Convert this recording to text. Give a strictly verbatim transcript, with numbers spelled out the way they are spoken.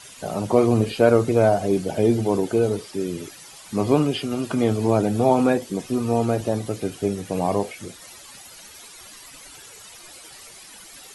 انقذه من الشارع وكده هيبقى هيكبر وكده، بس ما اظنش انه ممكن يعملوها لان هو مات، المفروض ان هو مات يعني في آخر الفيلم، فمعرفش بقى.